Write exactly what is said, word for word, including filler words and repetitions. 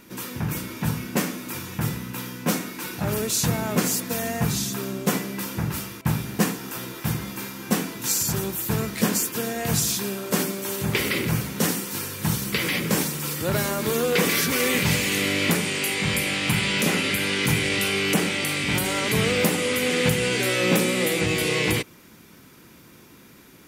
I wish I was special, so fucking special, but I'm a creep.